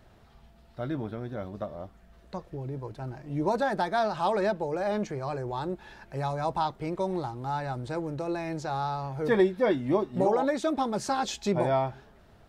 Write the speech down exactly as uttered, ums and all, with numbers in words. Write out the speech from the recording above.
但係呢部相機真係好得啊！得喎，呢部真係。如果真係大家考慮一部咧 entry 我嚟玩，又有拍片功能啊，又唔使換多 lens 啊。即係你，因為如果無論你想拍 massage 節目，